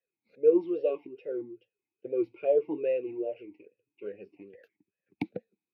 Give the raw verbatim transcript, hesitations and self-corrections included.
Mills was often termed the most powerful man in Washington during his tenure.